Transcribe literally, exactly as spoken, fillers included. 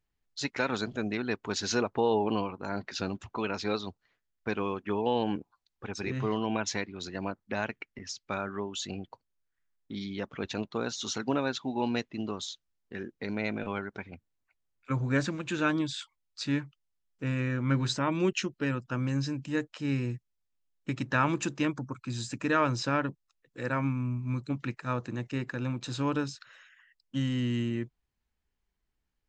Sí, claro, es entendible, pues ese es el apodo de uno, ¿verdad? Que suena un poco gracioso, pero yo mm, preferí Sí. por uno más serio, se llama Dark Sparrow cinco. Y aprovechando todo esto, ¿usted alguna vez jugó Metin dos, el MMORPG? Lo jugué hace muchos años, sí. Eh, me gustaba mucho, pero también sentía que, que quitaba mucho tiempo, porque si usted quería avanzar, era muy complicado, tenía que dedicarle muchas horas y